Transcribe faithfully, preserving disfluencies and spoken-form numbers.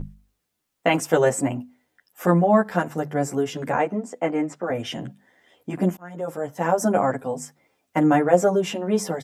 Thanks for listening. For more conflict resolution guidance and inspiration, you can find over a thousand articles and my resolution resource